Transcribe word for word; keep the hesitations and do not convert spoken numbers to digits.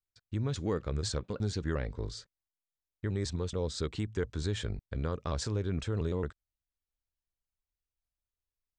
You must work on the suppleness of your ankles. Your knees must also keep their position and not oscillate internally or